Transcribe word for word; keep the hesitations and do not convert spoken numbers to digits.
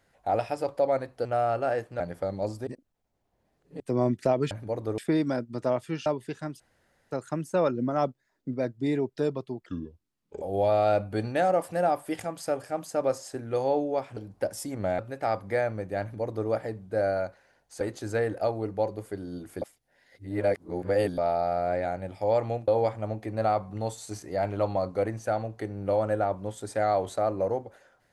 على حسب طبعا انت، انا لا يعني فاهم قصدي. انت ما بتلعبوش برضه في ما, ما تعرفوش تلعبوا فيه خمسة لخمسة، ولا الملعب بيبقى كبير وبتهبط وكده؟ وبنعرف نلعب فيه خمسة لخمسة، بس اللي هو احنا التقسيمة يعني بنتعب جامد يعني برضه الواحد آه، سيتش زي الأول برضه في ال... في ال... وبقل يعني الحوار ممكن هو احنا ممكن نلعب نص س- يعني لو مأجرين ساعة ممكن لو نلعب نص ساعة أو ساعة إلا ربع.